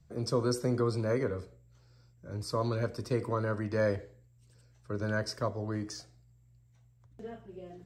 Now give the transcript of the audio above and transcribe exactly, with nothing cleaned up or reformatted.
until this thing goes negative. And so I'm gonna have to take one every day for the next couple weeks. It up again.